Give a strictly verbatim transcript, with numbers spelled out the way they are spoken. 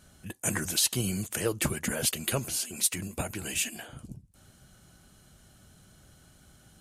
under the scheme failed to address encompassing student population.